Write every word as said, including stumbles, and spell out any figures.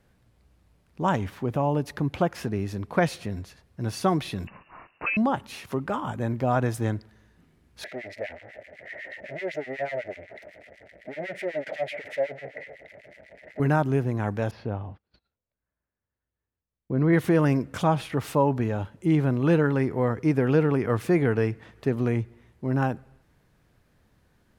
Life with all its complexities and questions and assumptions. Much for God, and God is then squeezed out. Here's the reality. When we're feeling claustrophobic, we're not living our best selves. When we're feeling claustrophobia, even literally or either literally or figuratively, we're not